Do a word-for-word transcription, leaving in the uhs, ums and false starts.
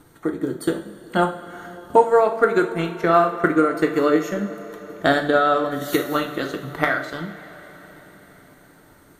pretty good too. Now, overall, pretty good paint job, pretty good articulation. And uh, let me just get Link as a comparison.